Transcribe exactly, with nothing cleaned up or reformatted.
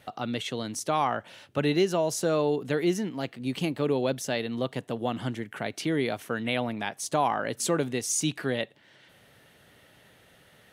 a Michelin star, but it is also, there isn't like, you can't go to a website and look at the one hundred criteria for nailing that star. It's sort of this secret